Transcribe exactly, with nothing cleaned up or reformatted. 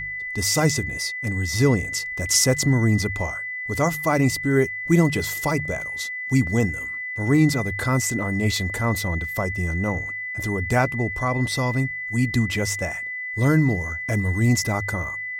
decisiveness, and resilience that sets Marines apart. With our fighting spirit, we don't just fight battles, we win them. Marines are the constant our nation counts on to fight the unknown. And through adaptable problem solving, we do just that. Learn more at marines dot com.